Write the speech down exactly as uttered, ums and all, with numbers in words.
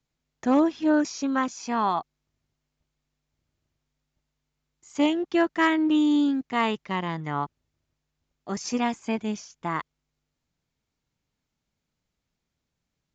投票しましょう。選挙管理委員会からのお知らせでした。